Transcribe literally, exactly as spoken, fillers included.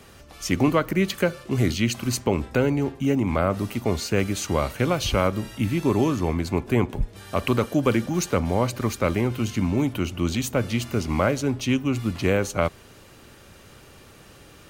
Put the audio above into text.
Segundo a crítica, um registro espontâneo e animado que consegue soar relaxado e vigoroso ao mesmo tempo. A Toda Cuba Le Gusta mostra os talentos de muitos dos estadistas mais antigos do jazz